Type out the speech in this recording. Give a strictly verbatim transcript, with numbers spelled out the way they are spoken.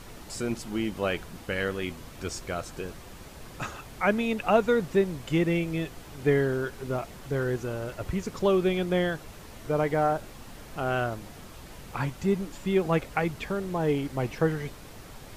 since we've like barely discussed it? I mean, other than getting there, the, there is a, a piece of clothing in there that I got. Um, I didn't feel like I'd turned my, my treasure